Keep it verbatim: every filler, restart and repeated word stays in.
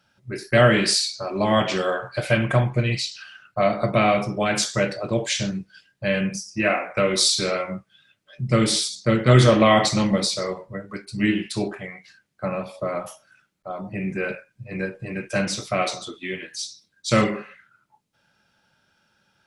with various uh, larger F M companies uh, about widespread adoption. And yeah, those um, those those are large numbers. So we're, we're really talking kind of uh, um, in the in the in the tens of thousands of units. So